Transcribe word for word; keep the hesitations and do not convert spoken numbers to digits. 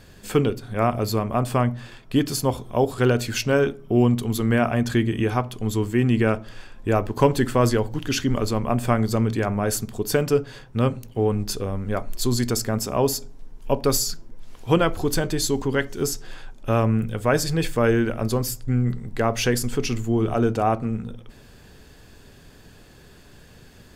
findet. Ja, also am Anfang geht es noch auch relativ schnell und umso mehr Einträge ihr habt, umso weniger ja, bekommt ihr quasi auch gut geschrieben. Also am Anfang sammelt ihr am meisten Prozente, ne? Und ähm, ja, so sieht das Ganze aus. Ob das hundertprozentig so korrekt ist, ähm, weiß ich nicht, weil ansonsten gab Shakes and Fidget wohl alle Daten